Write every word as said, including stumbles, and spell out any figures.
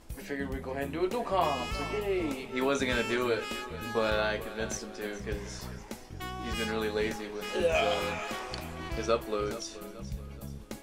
We figured we'd go ahead and do a dual comp, so yay! He wasn't gonna do it, but I convinced him to because he's been really lazy with his, uh, his uploads.